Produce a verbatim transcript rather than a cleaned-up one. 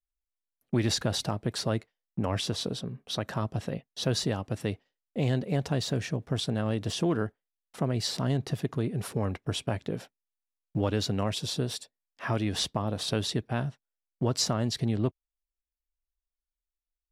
We discuss topics like narcissism, psychopathy, sociopathy, and antisocial personality disorder from a scientifically informed perspective. What is a narcissist? How do you spot a sociopath? What signs can you look